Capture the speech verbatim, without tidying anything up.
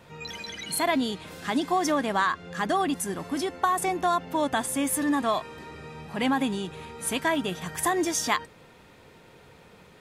さらにカニ工場では稼働率 ろくじゅっパーセント アップを達成するなど、これまでに世界でひゃくさんじゅっしゃ、